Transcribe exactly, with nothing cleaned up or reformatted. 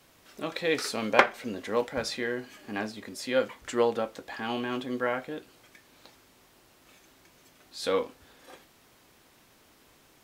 Okay, so I'm back from the drill press here, and as you can see I've drilled up the panel mounting bracket. So